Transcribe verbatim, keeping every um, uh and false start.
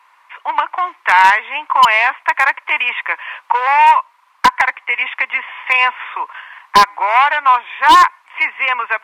uma contagem com esta característica, com a característica de censo. Agora nós já fizemos a